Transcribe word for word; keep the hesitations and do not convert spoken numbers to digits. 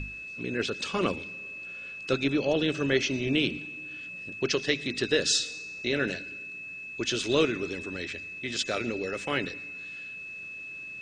I mean, there's a ton of them. They'll give you all the information you need, which will take you to this, the internet, which is loaded with information. You just got to know where to find it.